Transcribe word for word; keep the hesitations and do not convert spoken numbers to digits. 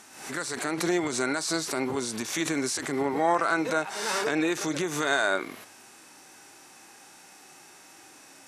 Because the country was a nacist and was defeated in the Second World War, and uh, and if we give uh,